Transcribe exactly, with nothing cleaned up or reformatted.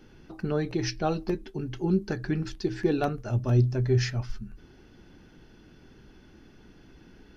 neu gestaltet und Unterkünfte für Landarbeiter geschaffen.